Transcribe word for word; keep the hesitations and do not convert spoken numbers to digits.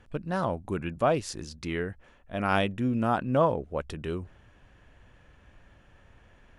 But now good advice is dear, and I do not know what to do.